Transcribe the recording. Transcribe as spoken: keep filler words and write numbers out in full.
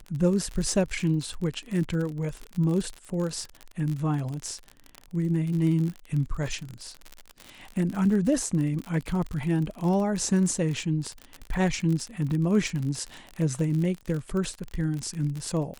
those perceptions which enter with most force and violence we may name impressions. And under this name I comprehend all our sensations, passions, and emotions as they make their first appearance in the soul.